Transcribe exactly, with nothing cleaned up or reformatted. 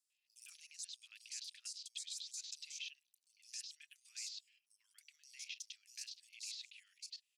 Nothing in this podcast constitutes a solicitation, investment advice, or recommendation to invest in any securities.